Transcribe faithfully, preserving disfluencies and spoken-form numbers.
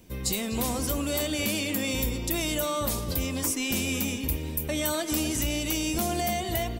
Jimmo Zongwelli, Tweedo, Jimmy, a young easy go let